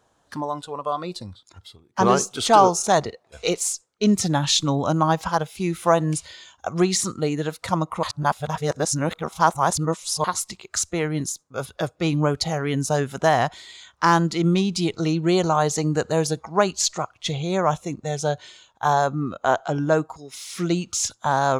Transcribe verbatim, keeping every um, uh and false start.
come along to one of our meetings. Absolutely. And as Charles said, it, yeah. it's international, and I've had a few friends recently that have come across and have had some fantastic experience of, of being Rotarians over there, and immediately realising that there's a great structure here. I think there's a um, a, a local fleet uh,